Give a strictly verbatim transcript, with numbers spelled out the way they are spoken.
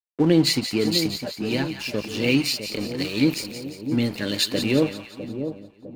Una incipient simpatia sorgeix entre ells mentre a l'exterior